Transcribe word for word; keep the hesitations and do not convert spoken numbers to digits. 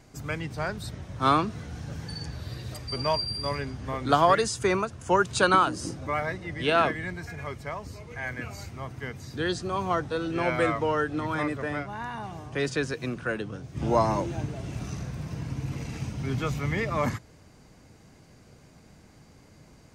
Many times. Um. But not not in not in Lahore is famous for chanas. But I've been, yeah. I've eaten this in hotels and it's not good. There is no hotel, no yeah, billboard, no anything. Wow. Taste is incredible. Wow. Is it just for me or?